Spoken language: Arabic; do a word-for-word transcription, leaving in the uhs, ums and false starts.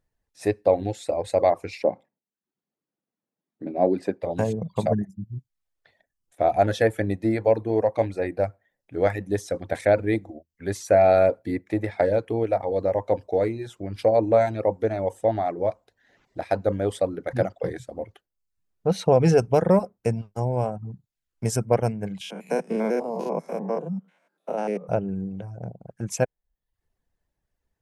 ستة ونص أو سبعة في الشهر، من أول ستة ونص أو ايوه ربنا سبعة. يزيدك. فأنا شايف إن دي برضو رقم زي ده لواحد لسه متخرج ولسه بيبتدي حياته، لا هو ده رقم كويس، وإن شاء الله يعني ربنا يوفقه مع الوقت لحد ما يوصل لمكانة كويسة برضو. بص هو ميزة بره ان هو ميزة بره ان الشغال بره هيبقى ال- السعر